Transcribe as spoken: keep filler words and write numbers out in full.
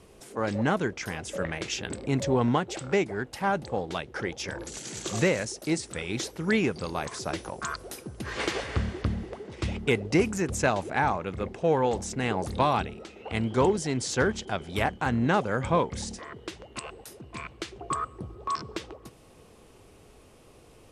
for another transformation into a much bigger tadpole-like creature. This is phase three of the life cycle. It digs itself out of the poor old snail's body and goes in search of yet another host.